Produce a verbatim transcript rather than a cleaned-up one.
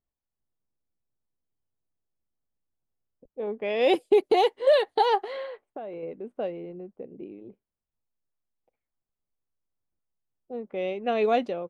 Ok. Está bien, está bien, entendible. Ok, no, igual yo.